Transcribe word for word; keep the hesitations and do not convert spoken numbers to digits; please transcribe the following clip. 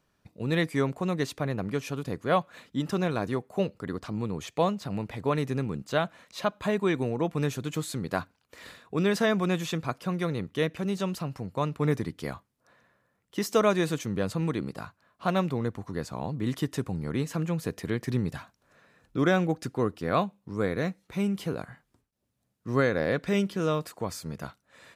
오늘의 귀여움 코너 게시판에 남겨주셔도 되고요. 인터넷 라디오 콩 그리고 단문 오십 원, 장문 백 원이 드는 문자 샵 팔구일공으로 보내주셔도 좋습니다. 오늘 사연 보내주신 박형경님께 편의점 상품권 보내드릴게요. 키스더 라디오에서 준비한 선물입니다. 하남 동네 복국에서 밀키트 복요리 삼 종 세트를 드립니다. 노래 한 곡 듣고 올게요. 루엘의 페인킬러. 루엘의 페인킬러 듣고 왔습니다.